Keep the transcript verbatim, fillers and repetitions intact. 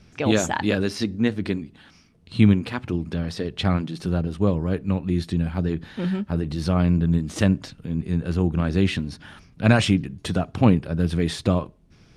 skill yeah, set. Yeah, there's significant human capital, dare I say it, challenges to that as well, right? Not least, you know, how they mm-hmm. how they designed and incent in, in, as organizations. And actually, to that point, uh, there's a very stark